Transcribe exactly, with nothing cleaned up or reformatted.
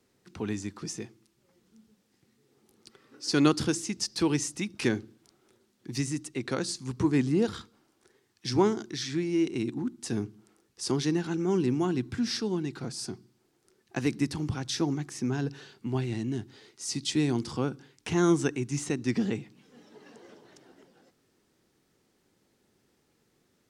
pour les Écossais. Sur notre site touristique, Visite Écosse, vous pouvez lire « Juin, juillet et août sont généralement les mois les plus chauds en Écosse, avec des températures maximales moyennes situées entre quinze et dix-sept degrés. »